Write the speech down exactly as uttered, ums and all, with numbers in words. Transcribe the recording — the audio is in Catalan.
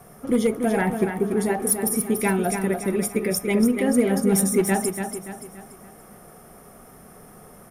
Projecte gràfic proposat especificant les característiques tècniques i les necessitats